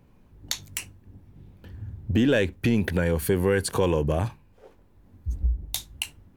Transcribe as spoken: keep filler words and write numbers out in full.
Be like pink na your favorite color, ba?